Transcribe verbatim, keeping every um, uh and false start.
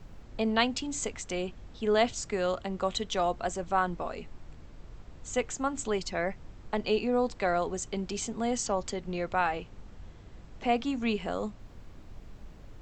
In nineteen sixty, he left school and got a job as a van boy. Six months later, an eight-year-old girl was indecently assaulted nearby. Peggy Rehill,